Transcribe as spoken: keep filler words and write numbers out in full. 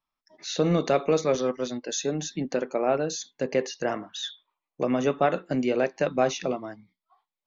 Són notables les representacions intercalades d'aquests drames, la major part en dialecte baix alemany.